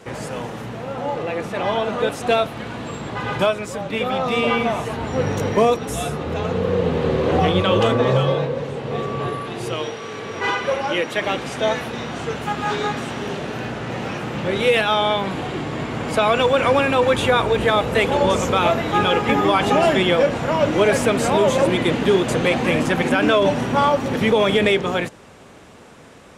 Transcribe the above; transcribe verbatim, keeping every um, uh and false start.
So, like I said, all the good stuff, dozens of D V Ds, books, and you know, look, you know, so, yeah, check out the stuff. But yeah, um, so I know what I want to know what y'all what y'all think about, you know, the people watching this video. What are some solutions we can do to make things different? Because I know if you go in your neighborhood,